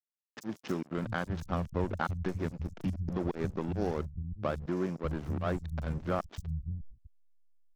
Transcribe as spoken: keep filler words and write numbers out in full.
his children and his household after him to keep the way of the Lord by doing what is right and just.